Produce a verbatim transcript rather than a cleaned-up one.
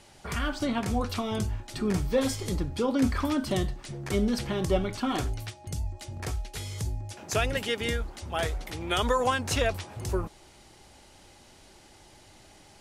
Perhaps they have more time to invest into building content in this pandemic time. So I'm going to give you my number one tip for